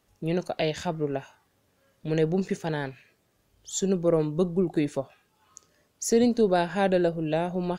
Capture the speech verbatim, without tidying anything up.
ñu ne ko ay xabru la mu ne bum fi fanaan sunu boroom bëggul kuy fo Sëriñ Tuubaa xaadalahu laahu